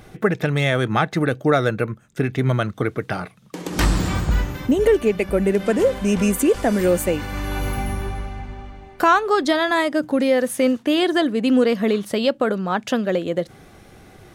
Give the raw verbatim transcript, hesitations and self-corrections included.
வெளிப்படைத்தன்மையை அவை மாற்றிவிடக் கூடாது என்றும் திரு டிம்மமன் குறிப்பிட்டார். நீங்கள் கேட்டுக்கொண்டிருப்பது பிபிசி தமிழோசை. காங்கோ ஜனநாயக குடியரசின் தேர்தல் விதிமுறைகளில் செய்யப்படும் மாற்றங்களை எதிர்த்து